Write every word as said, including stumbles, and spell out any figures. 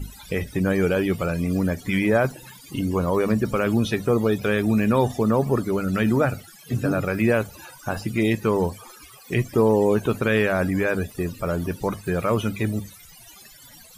este, no hay horario para ninguna actividad, y bueno, obviamente para algún sector puede traer algún enojo, ¿no? Porque bueno, no hay lugar, esta es la realidad, así que esto esto esto trae a aliviar este, para el deporte de Rawson, que es muy